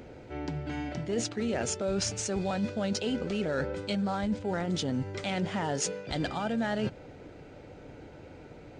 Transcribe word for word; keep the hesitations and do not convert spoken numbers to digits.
This Prius boasts a one point eight liter inline-four engine, and has an automatic